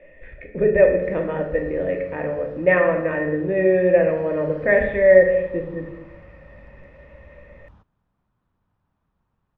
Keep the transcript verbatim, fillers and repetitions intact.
that would come up and be like, I don't want, now I'm not in the mood, I don't want all the pressure, this is